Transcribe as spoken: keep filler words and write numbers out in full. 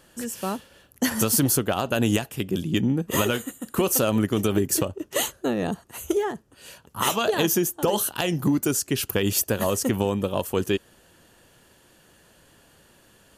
Das ist wahr. Du hast ihm sogar deine Jacke geliehen, weil er kurzärmelig unterwegs war. Naja, ja. Aber ja, es ist aber doch ein gutes Gespräch daraus geworden, darauf wollte ich.